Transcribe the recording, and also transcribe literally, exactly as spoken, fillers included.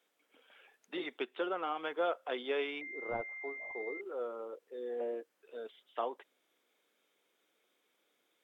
The picture ਦਾ ਨਾਮ ਹੈਗਾ ਆਈ ਆਈ ਰੈਕਫੁਲ ਸੋਲ south